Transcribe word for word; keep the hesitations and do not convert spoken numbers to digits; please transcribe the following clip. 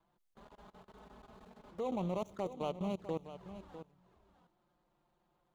дома ну рассказывай одно и то же